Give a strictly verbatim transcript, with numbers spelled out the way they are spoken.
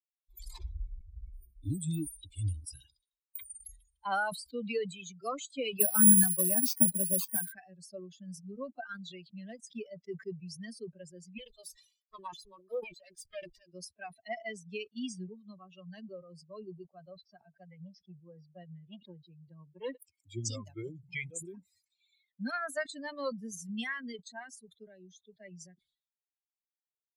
Ludzie i pieniądze. A w studio dziś goście Joanna Bojarska, prezeska H R Solutions Group, Andrzej Chmielewski, etyk biznesu, prezes Virtus, Tomasz Smorgowicz, ekspert do spraw E S G i zrównoważonego rozwoju, wykładowca akademicki W S B Merito. Dzień dobry. Dzień, Dzień dobry. dobry. Dzień dobry. No a zaczynamy od zmiany czasu, która już tutaj za...